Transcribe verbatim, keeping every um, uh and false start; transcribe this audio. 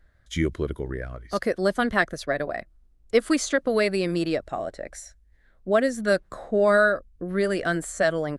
geopolitical realities. Okay, let's unpack this right away. If we strip away the immediate politics, what is the core, really unsettling